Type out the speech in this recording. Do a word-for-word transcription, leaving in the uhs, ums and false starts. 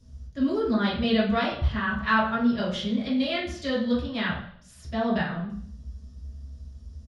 The moonlight made a bright path out on the ocean, and Nan stood looking out, spellbound.